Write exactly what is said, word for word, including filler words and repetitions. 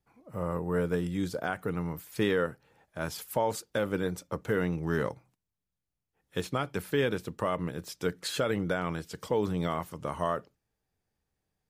uh, where they use the acronym of FAIR as false evidence appearing real. It's not the fear that's the problem. It's the shutting down. It's the closing off of the heart